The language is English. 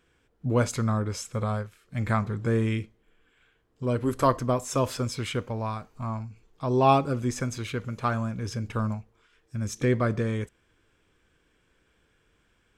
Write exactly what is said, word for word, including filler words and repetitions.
Western artists that I've encountered. They, like we've talked about self-censorship a lot. Um, a lot of the censorship in Thailand is internal, and it's day by day.